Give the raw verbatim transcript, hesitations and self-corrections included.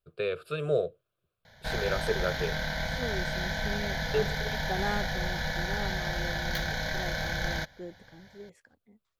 て、普通にもう湿らせるだけ。そうですね、湿らでせるかなと思ったら、まあ、上にフライパンで焼くって感じですかね。